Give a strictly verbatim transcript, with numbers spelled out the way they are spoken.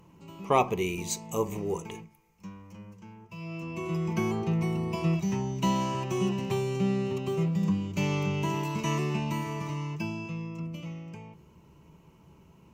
Properties of wood.